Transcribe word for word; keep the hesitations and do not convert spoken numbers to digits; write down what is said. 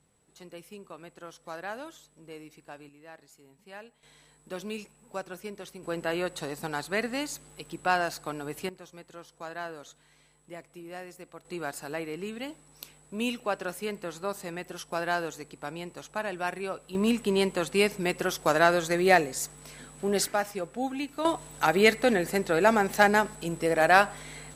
ochenta y cinco metros cuadrados de edificabilidad residencial, dos mil cuatrocientos cincuenta y ocho de zonas verdes, equipadas con novecientos metros cuadrados de actividades deportivas al aire libre, mil cuatrocientos doce metros cuadrados de equipamientos para el barrio y mil quinientos diez metros cuadrados de viales. Un espacio público abierto en el centro de la Manzana integrará